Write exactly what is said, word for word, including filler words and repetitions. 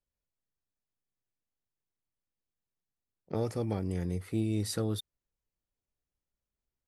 اه طبعا، يعني في ساوث.